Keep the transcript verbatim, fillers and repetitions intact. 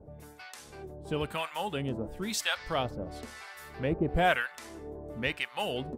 Silicone molding is a three-step process. Make a pattern, make a mold,